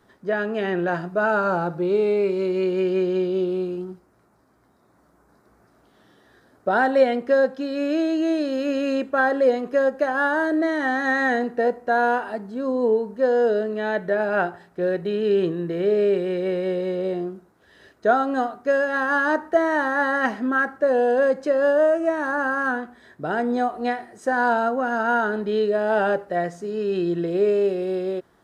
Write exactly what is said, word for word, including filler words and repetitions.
janganlah babing. Paling ke kiri, paling ke kanan, tetap juga ngada ke dinding. Congok ke atas, mata cerang, banyak ngak sawang di atas siling.